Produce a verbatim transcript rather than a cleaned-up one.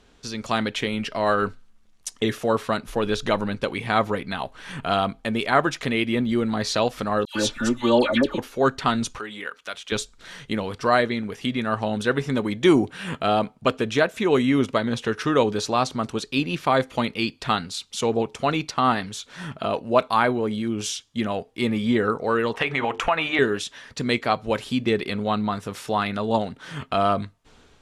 in climate change are a forefront for this government that we have right now. Um, and the average Canadian, you and myself and our listeners, will emit about four tons per year. That's just, you know, with driving, with heating our homes, everything that we do. Um, but the jet fuel used by Mister Trudeau this last month was eighty-five point eight tons. So about twenty times uh, what I will use, you know, in a year, or it'll take me about twenty years to make up what he did in one month of flying alone. Um,